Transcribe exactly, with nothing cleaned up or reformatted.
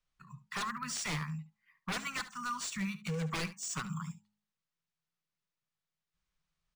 covered with sand, running up the little street in the bright sunlight.